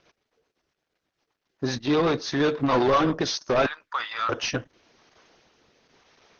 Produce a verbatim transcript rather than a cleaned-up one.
Сделай цвет на лампе Сталин поярче.